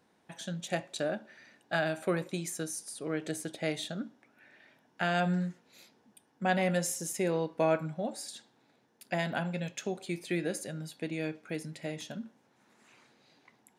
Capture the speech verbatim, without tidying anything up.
action chapter uh, for a thesis or a dissertation. Um, my name is Cecile Badenhorst, and I'm going to talk you through this in this video presentation.